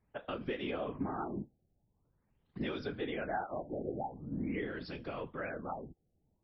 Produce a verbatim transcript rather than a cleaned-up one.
a video of mine. And it was a video that I uploaded like years ago, bro. Like,